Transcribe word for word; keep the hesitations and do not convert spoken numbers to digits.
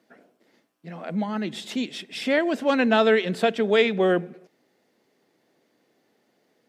You know, admonish, teach, share with one another in such a way where